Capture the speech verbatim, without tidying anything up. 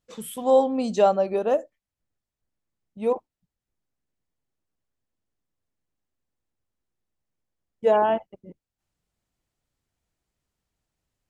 pusulu olmayacağına göre yok yani.